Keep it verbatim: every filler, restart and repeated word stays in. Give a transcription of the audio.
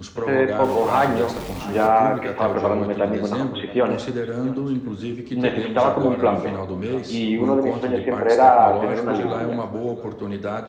Eh, poco años, ya que estaba preparándome también con las oposiciones, necesitaba como un plan B. Y uno de mis sueños siempre era tener una libreta.